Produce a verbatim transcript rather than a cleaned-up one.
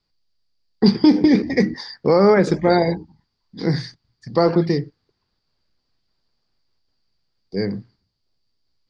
Ouais, ouais, ouais, c'est pas, c'est pas à côté. Euh,